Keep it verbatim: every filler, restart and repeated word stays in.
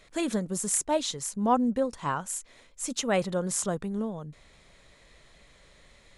Cleveland was a spacious, modern-built house situated on a sloping lawn.